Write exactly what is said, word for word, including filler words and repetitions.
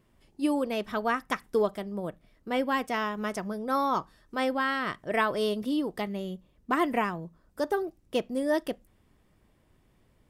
อยู่ในภาวะกักตัวกันหมดไม่ว่าจะมาจากเมืองนอกไม่ว่าเราเองที่อยู่กันในบ้านเราก็ต้องเก็บเนื้อเก็บ